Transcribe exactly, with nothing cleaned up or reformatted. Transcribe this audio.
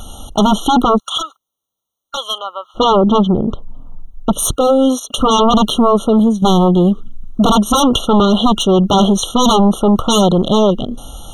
of a feeble temper than of a fair judgment, exposed to our ridicule from his vanity, but exempt from our hatred by his freedom from pride and arrogance.